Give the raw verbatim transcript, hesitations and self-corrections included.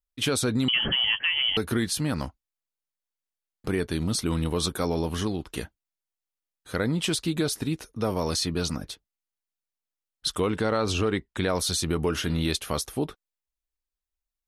Сейчас одним закрыть смену. При этой мысли у него закололо в желудке. Хронический гастрит давал о себе знать. Сколько раз Жорик клялся себе больше не есть фастфуд,